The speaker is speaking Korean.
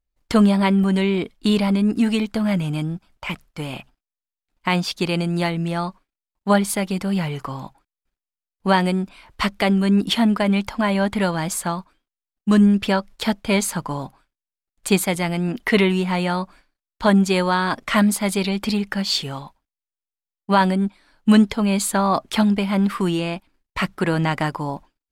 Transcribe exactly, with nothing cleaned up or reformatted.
동양한 문을 일하는 육 일 동안에는 닫되 안식일에는 열며 월삭에도 열고 왕은 바깥문 현관을 통하여 들어와서 문벽 곁에 서고 제사장은 그를 위하여 번제와 감사제를 드릴 것이요 왕은 문통에서 경배한 후에 밖으로 나가고